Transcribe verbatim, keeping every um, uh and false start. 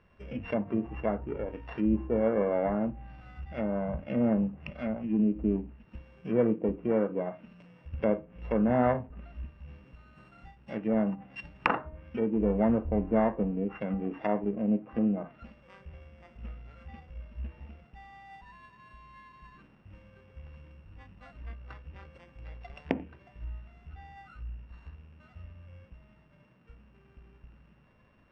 incomplete copy of the speaker or alarm, uh, and uh, you need to really take care of that. But for now, again, they did a wonderful job in this, and there's hardly any cleanup.